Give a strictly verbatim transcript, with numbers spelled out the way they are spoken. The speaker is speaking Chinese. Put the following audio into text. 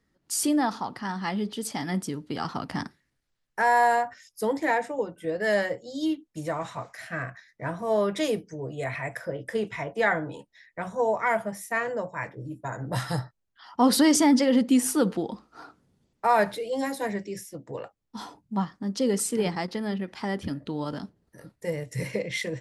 新的好看还是之前的几部比较好看？呃，总体来说，我觉得一比较好看，然后这一部也还可以，可以排第二名。然后二和三的话就一般吧。哦，所以现在这个是第四部。啊，这应该算是第四部了。哇，那这个系列嗯，还真的是拍的挺多的。对对，是的，